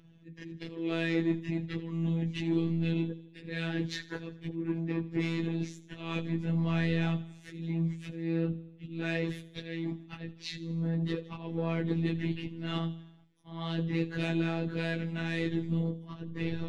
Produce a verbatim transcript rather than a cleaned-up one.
ആയിരത്തി തൊള്ളായിരത്തി തൊണ്ണൂറ്റി ഒന്നിൽ രാജ് കപൂറിന്റെ പേരിൽ സ്ഥാപിതമായ film fair life time achievement award ലഭിക്കുന്ന ആദ്യ കലാകാരനായിരുന്നു അദ്ദേഹം.